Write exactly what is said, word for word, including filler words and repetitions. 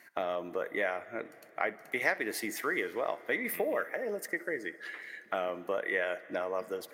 Um, but yeah, I'd be happy to see three as well, maybe four. Hey, let's get crazy. Um, but yeah, no, I love those.